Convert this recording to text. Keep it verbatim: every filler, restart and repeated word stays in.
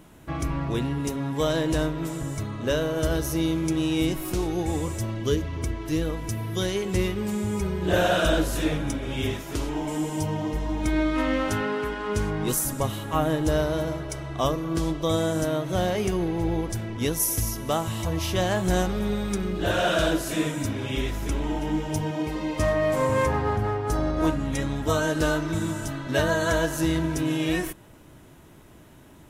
واللي انظلم لازم يثور ضد الظلم، لازم يثور، يصبح على أرضه غيور، يصبح شهم، لازم يثور، واللي انظلم لازم يثور.